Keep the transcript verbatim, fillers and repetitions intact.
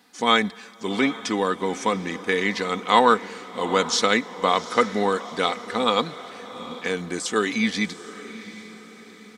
Find the link to our GoFundMe page on our uh, website, bob cudmore dot com, and it's very easy to